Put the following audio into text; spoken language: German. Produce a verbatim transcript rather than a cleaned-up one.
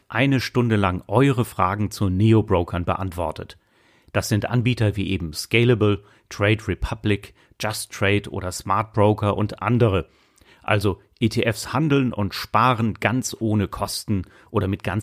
eine Stunde lang eure Fragen zu Neo-Brokern beantwortet. Das sind Anbieter wie eben Scalable, Trade Republic, Just Trade oder Smart Broker und andere. Also E T Fs handeln und sparen ganz ohne Kosten oder mit ganz